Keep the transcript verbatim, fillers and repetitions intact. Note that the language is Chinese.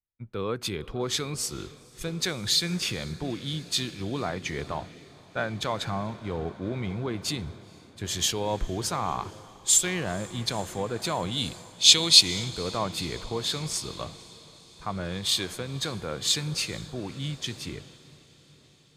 得解脱生死、分证深浅不一之如来觉道，但照常有无明未尽。就是说，菩萨虽然依照佛的教义修行得到解脱生死了，他们是分证的深浅不一之解。